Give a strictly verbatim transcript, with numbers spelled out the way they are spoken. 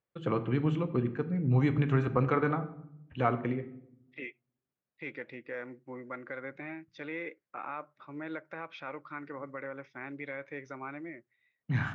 तो चलो तुम भी पूछ लो, कोई दिक्कत नहीं, मूवी अपनी थोड़ी सी बंद कर देना फिलहाल के लिए। ठीक ठीक है ठीक है, हम मूवी बंद कर देते हैं। चलिए, आप, हमें लगता है आप शाहरुख खान के बहुत बड़े वाले फैन भी रहे थे एक जमाने में।